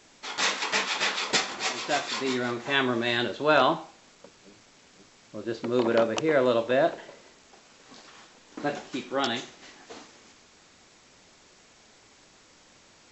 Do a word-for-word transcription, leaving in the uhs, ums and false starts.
You have to be your own cameraman as well. We'll just move it over here a little bit. Let's keep running.